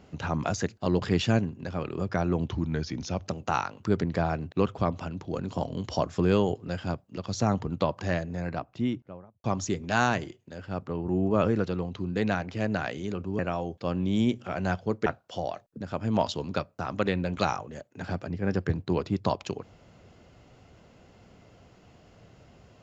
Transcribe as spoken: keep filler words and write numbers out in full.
ทำ asset allocation นะครับหรือว่าการลงทุนในสินทรัพย์ต่างๆเพื่อเป็นการลดความผันผวนของ portfolio นะครับแล้วก็สร้างผลตอบแทนในระดับที่เรารับความเสี่ยงได้นะครับเรารู้ว่าเอ้ยเราจะลงทุนได้นานแค่ไหนเราดูว่าเราตอนนี้อนาคตจัดพอร์ตนะครับให้เหมาะสมกับสามประเด็นดังกล่าวเนี่ยนะครับอันนี้ก็น่าจะเป็นตัวที่ตอบโจทย์